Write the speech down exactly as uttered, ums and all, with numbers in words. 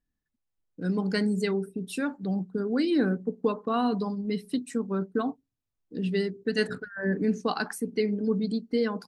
euh, m'organiser au futur. Donc euh, oui, euh, pourquoi pas dans mes futurs euh, plans, je vais peut-être euh, une fois accepter une mobilité entre